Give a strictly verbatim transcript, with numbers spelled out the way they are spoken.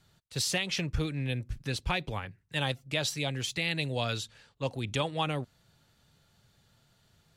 to sanction Putin in this pipeline. And I guess the understanding was, look, we don't want to